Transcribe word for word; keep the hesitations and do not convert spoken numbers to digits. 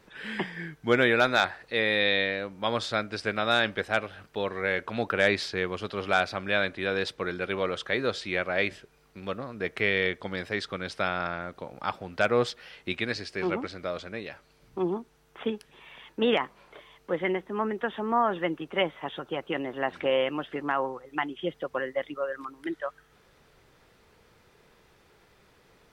Bueno, Yolanda, eh, vamos antes de nada a empezar por eh, cómo creáis eh, vosotros la Asamblea de Entidades por el Derribo de los Caídos y a raíz, bueno, de qué comenzáis con esta, con, a juntaros y quiénes estáis uh-huh. representados en ella. Uh-huh. Sí, mira, pues en este momento somos veintitrés asociaciones las que hemos firmado el manifiesto por el derribo del monumento.